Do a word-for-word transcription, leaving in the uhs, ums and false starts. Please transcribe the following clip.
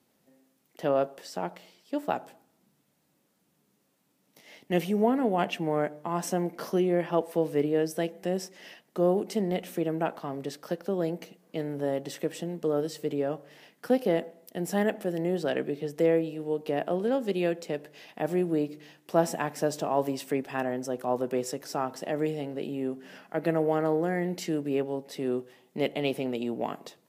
Toe up, sock, heel flap. Now, if you want to watch more awesome, clear, helpful videos like this, go to knit freedom dot com. Just click the link in the description below this video, click it, and sign up for the newsletter, because there you will get a little video tip every week, plus access to all these free patterns, like all the basic socks, everything that you are going to want to learn to be able to knit anything that you want.